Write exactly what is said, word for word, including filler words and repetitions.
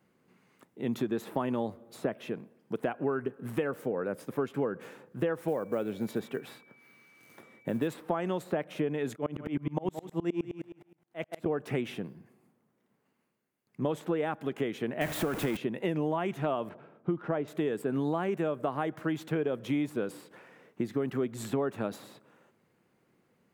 into this final section with that word, therefore. That's the first word. Therefore, brothers and sisters. And this final section is going to be mostly exhortation. Mostly application, exhortation, in light of who Christ is, in light of the high priesthood of Jesus. He's going to exhort us